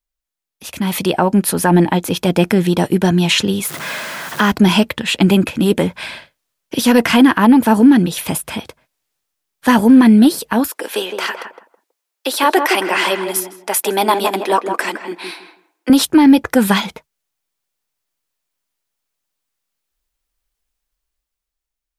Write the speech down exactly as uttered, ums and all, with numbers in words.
Ich kneife die Augen zusammen, als sich der Deckel wieder über mir schließt, atme hektisch in den Knebel. Ich habe keine Ahnung, warum man mich festhält. Warum man mich ausgewählt hat. Ich habe kein Geheimnis, das die Männer mir entlocken könnten. Nicht mal mit Gewalt.